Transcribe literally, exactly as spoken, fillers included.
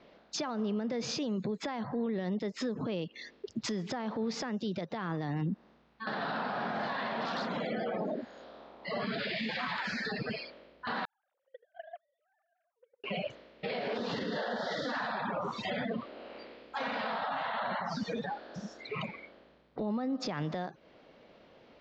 叫你们的信不在乎人的智慧，只在乎上帝的大能。我们讲的